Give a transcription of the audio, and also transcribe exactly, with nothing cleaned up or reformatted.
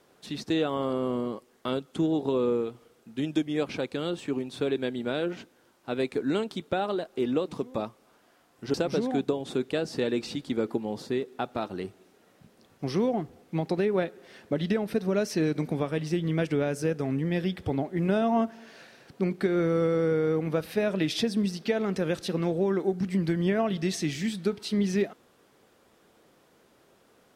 Assister à un, un tour euh, d'une demi-heure chacun sur une seule et même image, avec l'un qui parle et l'autre pas. Je sais ça parce que dans ce cas, c'est Alexis qui va commencer à parler. Bonjour, vous m'entendez? Ouais. Bah, l'idée en fait, voilà, c'est donc on va réaliser une image de A à Z en numérique pendant une heure. Donc euh, on va faire les chaises musicales, intervertir nos rôles au bout d'une demi-heure. L'idée c'est juste d'optimiser